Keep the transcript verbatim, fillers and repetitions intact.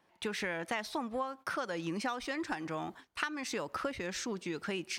就是在颂钵课的营销宣传中，他们是有科学数据可以